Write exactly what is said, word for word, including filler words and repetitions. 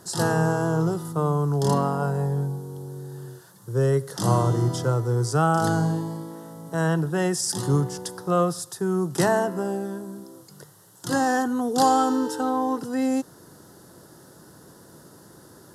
telephone wire. They caught each other's eye, and they scooched close together. Then one told the